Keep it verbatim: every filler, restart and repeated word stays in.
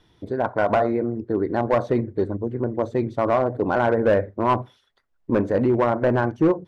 mình sẽ đặt là bay từ Việt Nam qua Sing, từ thành phố Hồ Chí Minh qua Sing, sau đó từ Mã Lai bay về, đúng không? Mình sẽ đi qua Da Nang trước,